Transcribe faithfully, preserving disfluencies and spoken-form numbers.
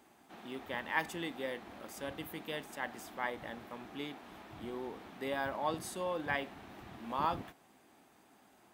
You can actually get a certificate satisfied and complete. You they are also like marked